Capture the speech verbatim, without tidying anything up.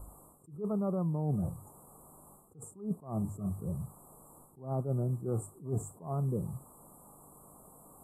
to give another moment, to sleep on something, rather than just responding